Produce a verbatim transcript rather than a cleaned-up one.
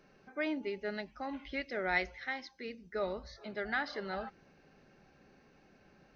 Printed on a computerized high-speed Gauss International